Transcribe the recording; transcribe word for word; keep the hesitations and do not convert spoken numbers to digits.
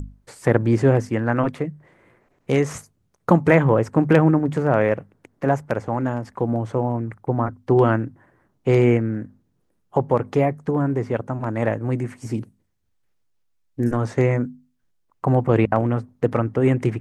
servicios así en la noche, es complejo, es complejo uno mucho saber de las personas, cómo son, cómo actúan, em, o por qué actúan de cierta manera. Es muy difícil. No sé cómo podría uno de pronto identificar